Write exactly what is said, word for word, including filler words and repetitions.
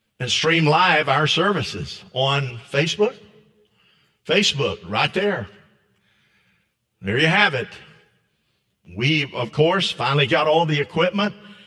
and stream live our services on Facebook. Facebook, right there. There you have it. We, of course, finally got all the equipment